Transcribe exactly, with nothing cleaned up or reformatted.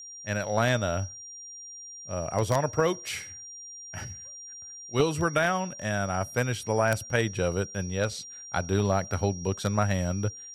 in Atlanta, uh, I was on approach. Wheels were down, and I finished the last page of it. And yes, I do like to hold books in my hand